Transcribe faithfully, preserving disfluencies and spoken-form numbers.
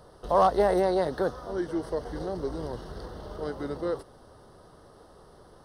All right, yeah, yeah, yeah, good. I need your fucking number, don't I? I ain't been a bit.